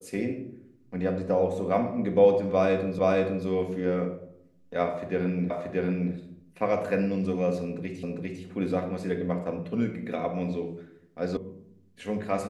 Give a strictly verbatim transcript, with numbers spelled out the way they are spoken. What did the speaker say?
zehn. Und die haben sich da auch so Rampen gebaut im Wald und so Wald und so für, ja, für deren, für deren Fahrradrennen und sowas und richtig, und richtig coole Sachen, was sie da gemacht haben, Tunnel gegraben und so. Also schon krass.